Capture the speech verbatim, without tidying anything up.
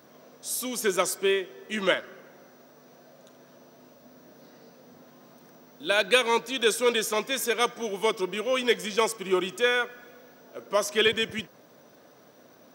sous ses aspects humains. La garantie des soins de santé sera pour votre bureau une exigence prioritaire parce que les députés